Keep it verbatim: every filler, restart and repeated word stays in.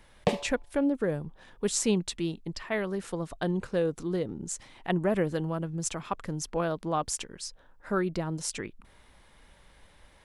He tripped from the room, which seemed to be entirely full of unclothed limbs, and redder than one of Mister Hopkins's boiled lobsters, hurried down the street.